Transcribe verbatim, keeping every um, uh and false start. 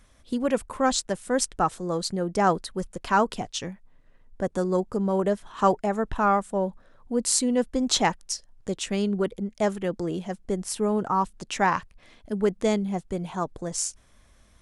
He would have crushed the first buffaloes, no doubt, with the cow-catcher, but the locomotive, however powerful, would soon have been checked. The train would inevitably have been thrown off the track and would then have been helpless.